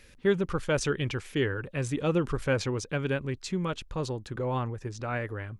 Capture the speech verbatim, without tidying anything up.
Here the professor interfered, as the other professor was evidently too much puzzled to go on with his diagram.